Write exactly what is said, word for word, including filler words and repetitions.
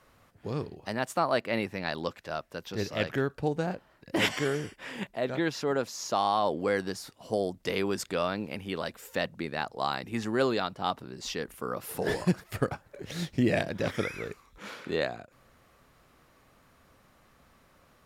Whoa. And that's not like anything I looked up. That's just Did like, Edgar pull that? Edgar Edgar sort of saw where this whole day was going, and he like fed me that line. He's really on top of his shit for a four. for a, yeah, definitely. Yeah.